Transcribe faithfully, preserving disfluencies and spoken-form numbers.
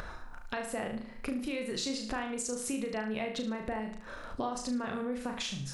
I said, confused that she should find me still seated on the edge of my bed, lost in my own reflections.